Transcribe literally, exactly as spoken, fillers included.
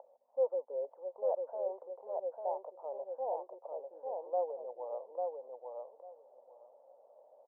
Silverbridge was not prone to turn his back upon a friend because he was low in the world, low in the world.